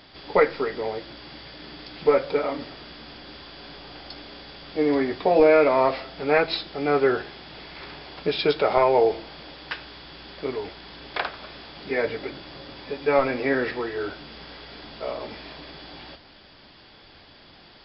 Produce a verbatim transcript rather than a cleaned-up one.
quite frequently. But um, anyway, you pull that off, and that's another, it's just a hollow little gadget, but down in here is where your um,